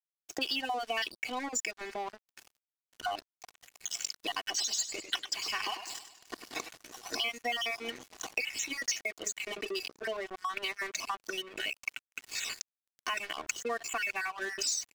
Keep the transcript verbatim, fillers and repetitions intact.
to eat all of that, you can always give them more. But, yeah, that's just good to have. And then, if your trip is going to be really long, and I'm talking, like, I don't know, four to five hours,